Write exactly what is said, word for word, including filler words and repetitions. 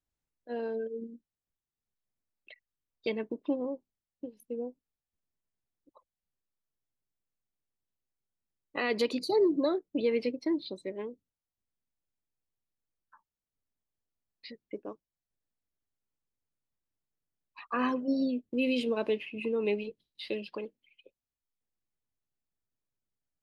Euh, Il y en a beaucoup, hein. Je sais pas. Ah, Jackie Chan, non? Il y avait Jackie Chan, j'en sais rien. Je sais pas. Ah oui, oui, oui, je me rappelle plus du nom, mais oui, je, je connais.